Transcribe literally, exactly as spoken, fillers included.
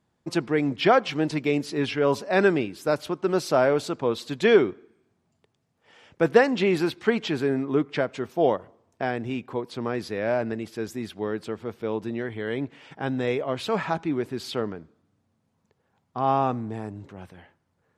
to bring judgment against Israel's enemies. That's what the Messiah was supposed to do. But then Jesus preaches in Luke chapter four, and he quotes from Isaiah, and then he says, these words are fulfilled in your hearing, and they are so happy with his sermon. Amen, brother.